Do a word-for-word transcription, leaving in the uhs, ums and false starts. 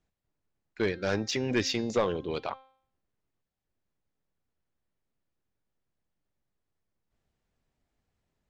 对，南京的心脏有多大？